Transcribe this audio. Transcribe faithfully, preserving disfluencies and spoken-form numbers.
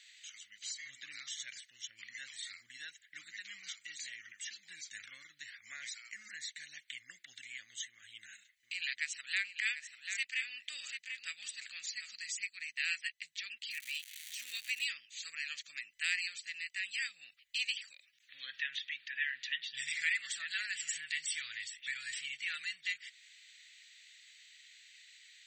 No tenemos esa responsabilidad de seguridad, lo que tenemos es la erupción del terror de Hamás en una escala que no podríamos imaginar. En la Casa Blanca, se preguntó al portavoz del Consejo de Seguridad, John Kirby, su opinión sobre los comentarios de Netanyahu y dijo: le dejaremos hablar de sus intenciones, pero definitivamente